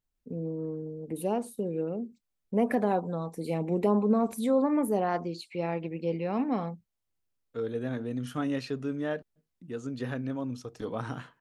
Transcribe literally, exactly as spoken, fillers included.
Hmm, güzel soru. Ne kadar bunaltıcı? Yani buradan bunaltıcı olamaz herhalde hiçbir yer gibi geliyor ama. Öyle deme. Benim şu an yaşadığım yer yazın cehennemi anımsatıyor bana.